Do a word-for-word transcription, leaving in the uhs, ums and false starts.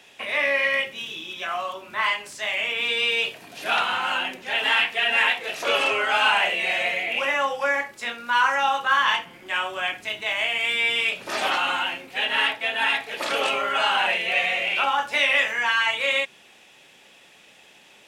Hear the old man say, John Kanaka-Naka-Tooraya. We'll work tomorrow, but no work today. John Kanaka-Naka-Tooraya.